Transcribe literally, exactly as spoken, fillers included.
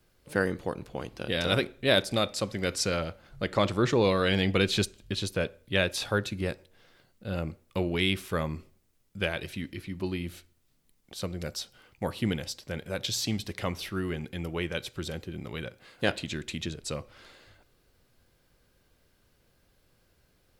very important point. That, yeah, and uh, I think yeah, it's not something that's uh, like controversial or anything, but it's just it's just that yeah, it's hard to get um, away from that if you if you believe something that's more humanist, then that just seems to come through in, in the way that's presented, in the way that yeah. the teacher teaches it. So